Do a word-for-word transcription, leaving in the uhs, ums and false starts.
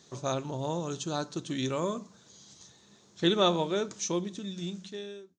فرماها، حالا چون حتی تو ایران خیلی مواقع شما میتونی لینک